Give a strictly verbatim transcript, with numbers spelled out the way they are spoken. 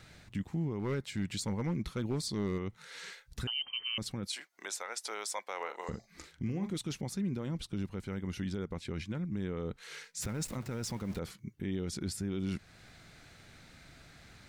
Du coup, euh, ouais, tu, tu sens vraiment une très grosse, euh, très là-dessus, mais ça reste euh, sympa, ouais, ouais. Moins que ce que je pensais, mine de rien, parce que j'ai préféré, comme je te disais, la partie originale, mais euh, ça reste intéressant comme taf. Et euh, c'est, c'est je...